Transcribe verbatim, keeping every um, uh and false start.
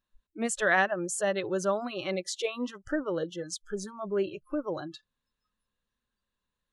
Mister Adams said it was only an exchange of privileges, presumably equivalent.